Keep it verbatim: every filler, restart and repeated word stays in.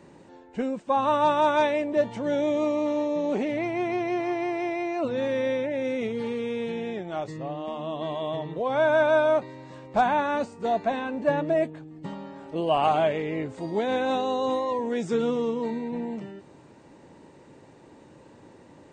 to find a true healing somewhere past the pandemic. Life will resume.